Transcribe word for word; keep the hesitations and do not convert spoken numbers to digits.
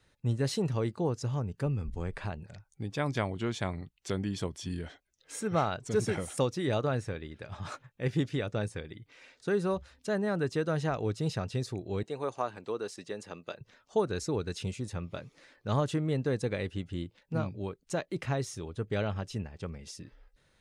你的兴头一过之后，你根本不会看了。你这样讲，我就想整理手机了，是吧？就是手机也要断舍离的 A P P 也要断舍离。所以说在那样的阶段下，我已经想清楚，我一定会花很多的时间成本，或者是我的情绪成本，然后去面对这个 A P P。那我在一开始我就不要让它进来就没事。